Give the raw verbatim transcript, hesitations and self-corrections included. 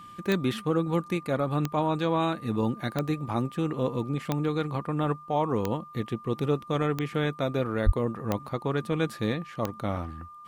এতে বিস্ফোরক ভর্তি ক্যারাভান পাওয়া যাওয়া এবং একাধিক ভাঙচুর ও অগ্নিসংযোগের ঘটনার পরও এটি প্রতিরোধ করার বিষয়ে তাদের রেকর্ড রক্ষা করে চলেছে সরকার।